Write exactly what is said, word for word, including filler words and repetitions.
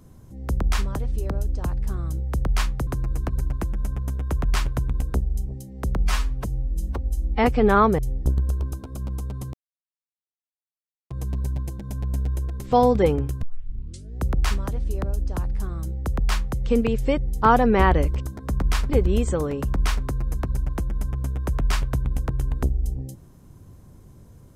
Modifiro dot com. Economic. Folding. Modifiro dot com. Can be fit, automatic, fitted easily.